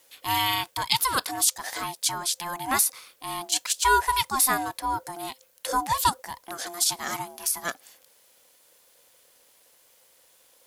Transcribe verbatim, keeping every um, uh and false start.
えーと、いつも楽しく拝聴しております。えー、塾長ふみこさんのトークに、飛ぶ族の話があるんですが、